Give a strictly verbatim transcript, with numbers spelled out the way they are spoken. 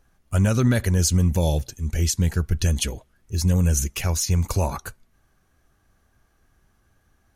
Another mechanism involved in pacemaker potential is known as the calcium clock.